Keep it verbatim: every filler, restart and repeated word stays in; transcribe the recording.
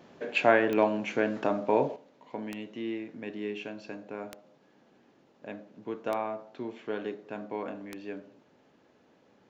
Chai Long Chuen Temple, Community Mediation Centre, and Buddha Tooth Relic Temple and Museum.